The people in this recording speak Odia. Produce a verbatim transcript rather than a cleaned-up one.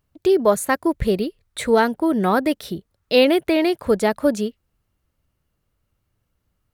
ଟି ବସାକୁ ଫେରି ଛୁଆଙ୍କୁ ନ ଦେଖି ଏଣେତେଣେ ଖୋଜାଖୋଜି